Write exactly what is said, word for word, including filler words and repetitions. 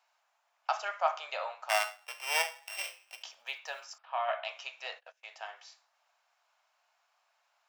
After parking their own car, the duo hit the victim's car and kicked it a few times.